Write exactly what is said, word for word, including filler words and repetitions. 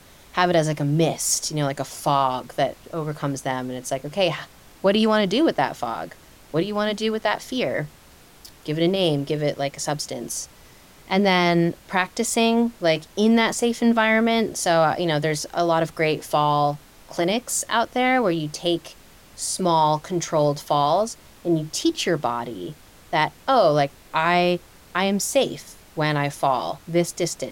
have it as like a mist, you know, like a fog that overcomes them. And it's like, okay, what do you want to do with that fog? What do you want to do with that fear? Give it a name, give it like a substance. And then practicing like in that safe environment. So, you know, there's a lot of great fall clinics out there where you take small controlled falls and you teach your body that, oh, like I, I am safe when I fall this distance.